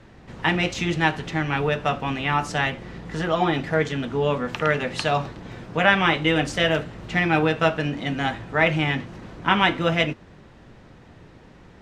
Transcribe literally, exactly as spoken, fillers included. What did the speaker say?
I may choose not to turn my whip up on the outside because it'll only encourage him to go over further. So what I might do, instead of turning my whip up in, in the right hand, I might go ahead and